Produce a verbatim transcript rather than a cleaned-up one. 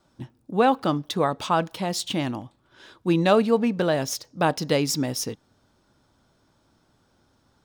Welcome to our podcast channel. We know you'll be blessed by today's message.